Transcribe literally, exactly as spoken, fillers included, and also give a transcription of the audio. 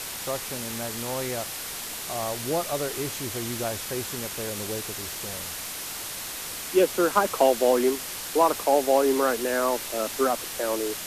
construction in Magnolia. Uh, what other issues are you guys facing up there in the wake of these storms? Yes, sir. High call volume. A lot of call volume right now uh, throughout the county.